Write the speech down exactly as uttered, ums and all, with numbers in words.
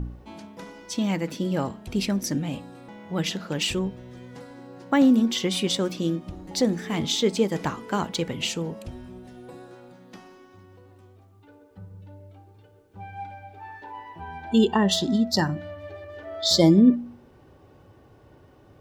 亲爱的听友弟兄姊妹，我是何叔，欢迎您持续收听《震撼世界的祷告》这本书。第二十一章，神